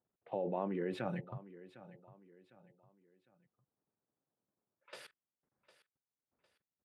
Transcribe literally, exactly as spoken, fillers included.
더 마음이 열지 않을까? 마음이 열지 않을까? 마음이 열지 않을까? 마음이 열지 않을까?